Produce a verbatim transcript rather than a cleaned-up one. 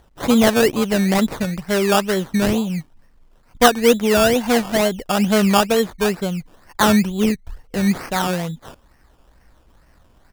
She never even mentioned her lover's name, but would lay her head on her mother's bosom and weep in silence.